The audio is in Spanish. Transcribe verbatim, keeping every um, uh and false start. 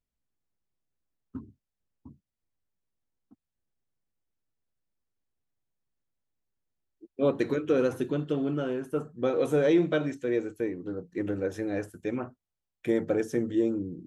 No, te cuento, verás, te cuento una de estas. va- O sea, hay un par de historias de este, en relación a este tema que me parecen bien,